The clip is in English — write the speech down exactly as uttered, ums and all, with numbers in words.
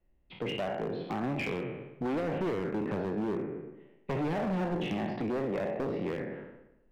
Perspectives Financially, we are here because of you. If you haven't had the chance to give yet this year,